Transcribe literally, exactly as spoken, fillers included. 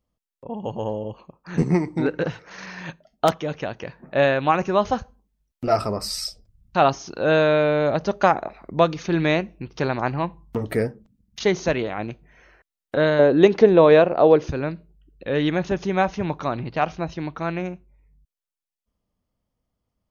اوه اوكي اوكي اوكي أه ما عندك اضافه؟ لا خلاص خلاص. أه اتوقع باقي فيلمين نتكلم عنهم. اوكي شيء سريع يعني. أه لينكولن لوير اول فيلم أه يمثل فيه ماثيو ماكونهي. تعرف ماثيو ماكونهي؟